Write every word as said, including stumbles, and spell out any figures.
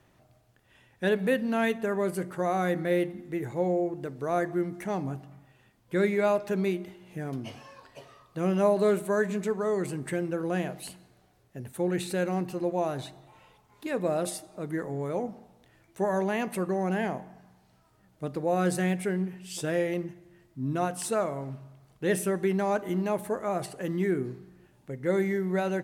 And at midnight there was a cry made, Behold, the bridegroom cometh, go you out to meet him. Then all those virgins arose and trimmed their lamps. And the foolish said unto the wise, Give us of your oil, for our lamps are going out. But the wise answered, saying, Not so, lest there be not enough for us and you, but go you rather